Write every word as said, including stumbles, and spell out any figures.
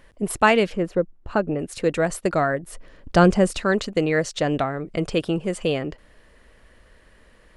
In spite of his repugnance to address the guards, Dantes turned to the nearest gendarme and, taking his hand,